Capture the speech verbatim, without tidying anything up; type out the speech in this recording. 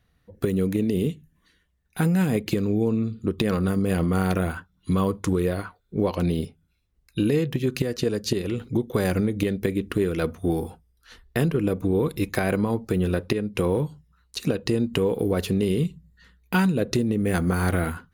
openyogi ni, "Anga i kin wun lutinona me amara ma otweya woko-ni?" Lee ducu ki acel acel gukwero ni gin pe gitweyo labwor. Ento labwor i kare ma openyo latin to, ci latin to owacho ni, "An latini me amara."